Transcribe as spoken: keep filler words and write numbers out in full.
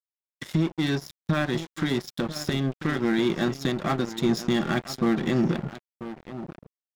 He is parish priest of Saint Gregory and Saint Augustine's near Oxford, England.